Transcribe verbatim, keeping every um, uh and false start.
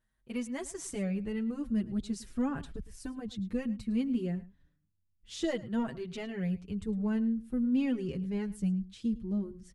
It is necessary that a movement which is fraught with so much good to India should not degenerate into one for merely advancing cheap loans.